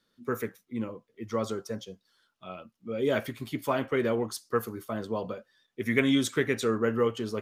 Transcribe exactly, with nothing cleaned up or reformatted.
perfect, you know, it draws their attention. Uh, but yeah, if you can keep flying prey, that works perfectly fine as well. But if you're going to use crickets or red roaches, like